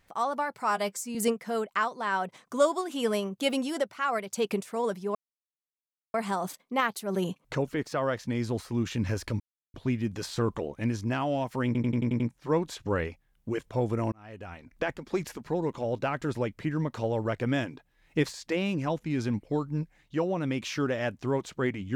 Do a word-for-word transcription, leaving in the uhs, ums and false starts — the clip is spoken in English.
all of our products using code OUTLOUD. Global Healing, giving you the power to take control of your health naturally. Cofix R X Nasal Solution has completed the circle and is now offering throat spray with povidone iodine. That completes the protocol doctors like Peter McCullough recommend. If staying healthy is important, you'll want to make sure to add throat spray to your